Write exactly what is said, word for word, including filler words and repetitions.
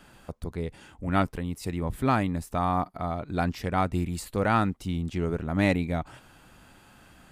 fatto che un'altra iniziativa offline sta uh, lancerà dei ristoranti in giro per l'America.